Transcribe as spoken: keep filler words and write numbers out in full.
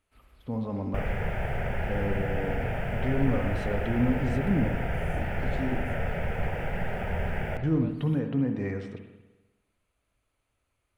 son zamanlar. Ee, Dune var mesela. Dune'u izledin mi? İki, Dune, Dune, Dune diye yazılır.